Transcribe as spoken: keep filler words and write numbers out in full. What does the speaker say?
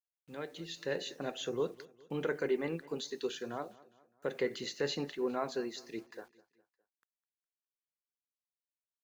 No existeix en absolut un requeriment constitucional perquè existeixin tribunals de districte.